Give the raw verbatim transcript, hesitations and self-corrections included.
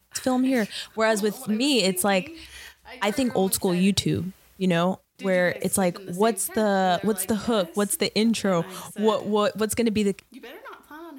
film here. Whereas with me, it's like, I think old school YouTube, you know, where it's like, what's the, what's the hook? What's the intro? What, what, what's going to be the,